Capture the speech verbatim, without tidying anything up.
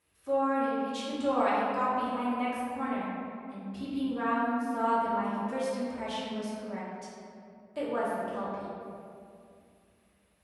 For I reached the door and got behind the next corner, and peeping round saw that my first impression was correct. It was the Kelpie.